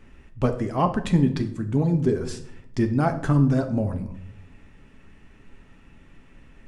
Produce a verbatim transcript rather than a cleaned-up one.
But the opportunity for doing this did not come that morning.